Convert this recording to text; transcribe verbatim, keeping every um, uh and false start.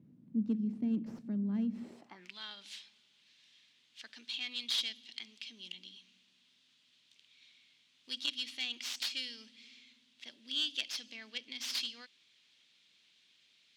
We give you thanks for life and love, for companionship and community. We give you thanks, too, that we get to bear witness to your